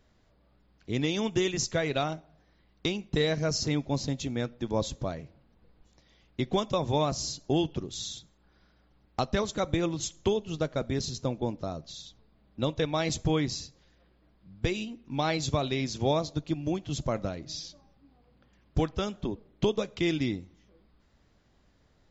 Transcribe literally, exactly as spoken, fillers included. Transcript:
E nenhum deles cairá em terra sem o consentimento de vosso Pai. E quanto a vós, outros, até os cabelos todos da cabeça estão contados. Não temais, pois, bem mais valeis vós do que muitos pardais. Portanto, todo aquele